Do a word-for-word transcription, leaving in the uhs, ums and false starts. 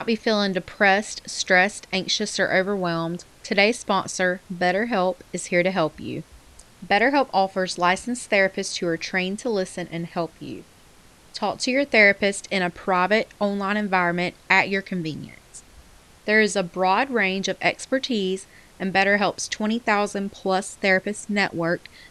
Be feeling depressed, stressed, anxious, or overwhelmed, today's sponsor, BetterHelp, is here to help you. BetterHelp offers licensed therapists who are trained to listen and help you. Talk to your therapist in a private, online environment at your convenience. There is a broad range of expertise, and BetterHelp's twenty thousand plus therapist network